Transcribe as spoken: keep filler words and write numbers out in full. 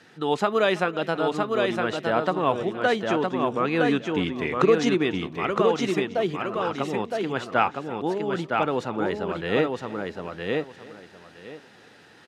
のお侍さんがただお侍さんがして頭は本大腸という曲げを言っていて、黒ちりめんと丸顔に仙台平の袴をつけました。もう立派なお侍様で